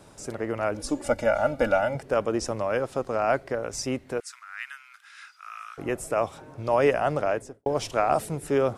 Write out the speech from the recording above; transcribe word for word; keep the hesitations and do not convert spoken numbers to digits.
was den regionalen Zugverkehr anbelangt. Aber dieser neue Vertrag äh, sieht äh, zum einen äh, jetzt auch neue Anreize vor, Strafen für